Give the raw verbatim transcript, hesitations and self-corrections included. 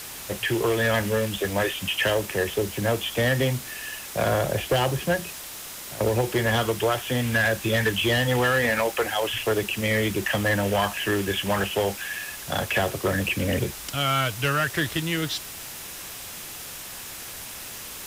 have two early on rooms, and licensed childcare. So it's an outstanding uh, establishment. Uh, we're hoping to have a blessing at the end of January, an open house for the community to come in and walk through this wonderful uh, Catholic learning community. Uh, Director, can you explain